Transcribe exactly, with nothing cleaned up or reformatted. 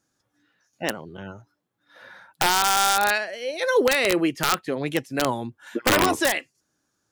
I don't know. Uh, in a way, we talk to him. We get to know him. But I will say,